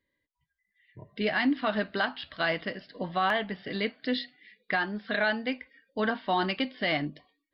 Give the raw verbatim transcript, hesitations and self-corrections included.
Die einfache Blattspreite ist oval bis elliptisch, ganzrandig oder vorne gezähnt.